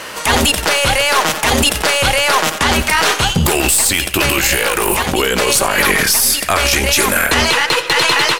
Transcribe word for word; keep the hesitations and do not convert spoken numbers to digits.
Candy Perreo, Candy Perreo, Golcito do Gero, Buenos Aires, Argentina.